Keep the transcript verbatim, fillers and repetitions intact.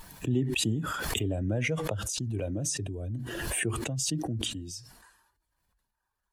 L'Épire et la majeure partie de la Macédoine furent ainsi conquises.